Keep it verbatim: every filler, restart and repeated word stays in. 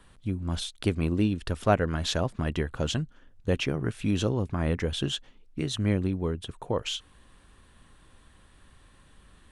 You must give me leave to flatter myself, my dear cousin, that your refusal of my addresses is merely words of course.